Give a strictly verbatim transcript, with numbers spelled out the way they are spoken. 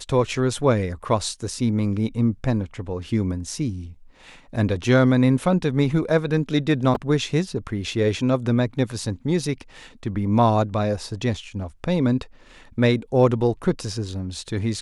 tortuous way across the seemingly impenetrable human sea, and a German in front of me who evidently did not wish his appreciation of the magnificent music to be marred by a suggestion of payment, made audible criticisms to his